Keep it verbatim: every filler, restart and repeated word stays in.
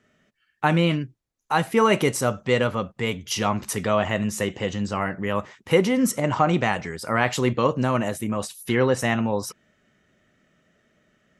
I mean, I feel like it's a bit of a big jump to go ahead and say pigeons aren't real. Pigeons and honey badgers are actually both known as the most fearless animals.